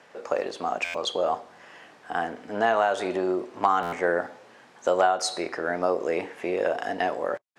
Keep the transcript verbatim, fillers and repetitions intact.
Players module as well. And, and that allows you to monitor the loudspeaker remotely via a network.